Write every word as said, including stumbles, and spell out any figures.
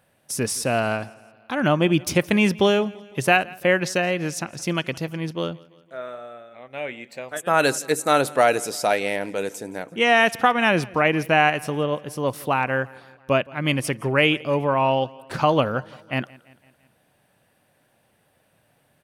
It's this, uh, I don't know, maybe Tiffany's blue? Is that fair to say? Does it seem like a Tiffany's blue? Uh, I don't know. You tell me. It's not as it's not as bright as a cyan, but it's in that. Yeah, it's probably not as bright as that. It's a little it's a little flatter, but I mean, it's a great overall color. And